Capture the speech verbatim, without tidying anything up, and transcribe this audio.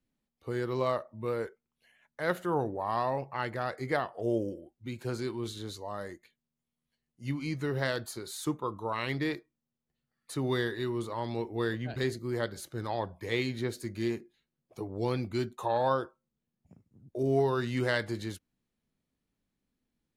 play it a lot, but after a while, I got it got old because it was just like you either had to super grind it to where it was almost where you basically had to spend all day just to get the one good card, or you had to just